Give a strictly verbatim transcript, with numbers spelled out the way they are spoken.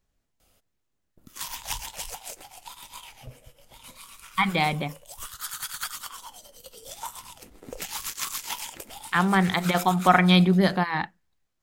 Ada, ada. Aman, ada kompornya juga, Kak.